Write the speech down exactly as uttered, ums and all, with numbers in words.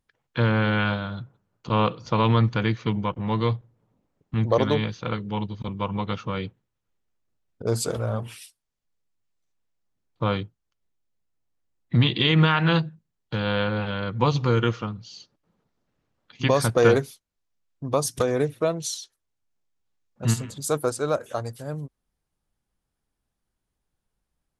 آه ط- طالما أنت ليك في البرمجة، ممكن برضو. إيه أسألك برضو في البرمجة شوية. اسأل يا عم. طيب، مي إيه معنى آه باس باي ريفرنس؟ أكيد باس باي خدتها. ريف باس باي ريفرنس. بس انت مم. بتسأل في أسئلة يعني فاهم.